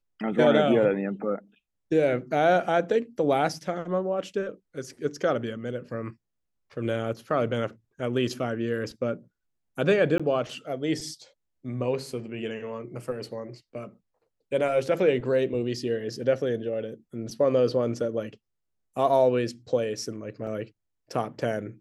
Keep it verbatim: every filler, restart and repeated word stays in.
I was wondering if you had any input. Yeah, I, I think the last time I watched it, it's it's got to be a minute from from now. It's probably been a, at least five years, but I think I did watch at least most of the beginning one, the first ones. But you know, it's definitely a great movie series. I definitely enjoyed it, and it's one of those ones that like I'll always place in like my like top ten